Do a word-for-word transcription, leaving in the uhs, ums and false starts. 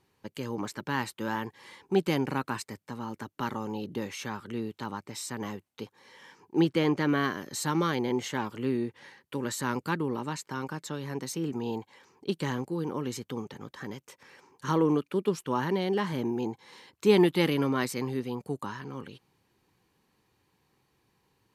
kehumasta päästyään, miten rakastettavalta paroni de Charlie tavatessa näytti. Miten tämä samainen Charlie tullessaan kadulla vastaan katsoi häntä silmiin, ikään kuin olisi tuntenut hänet, halunnut tutustua häneen lähemmin, tiennyt erinomaisen hyvin, kuka hän oli.